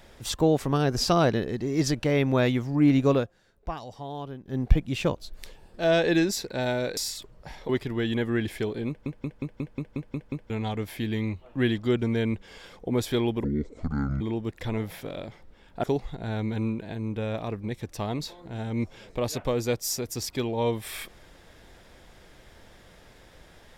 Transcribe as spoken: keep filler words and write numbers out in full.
score from either side. It, it is a game where you've really got to battle hard and, and pick your shots. Uh, it is. Uh, it's a wicket where you never really feel in and out of feeling really good, and then almost feel a little bit, a little bit kind of uh, um, and and uh, out of nick at times. Um, but I suppose that's that's a skill of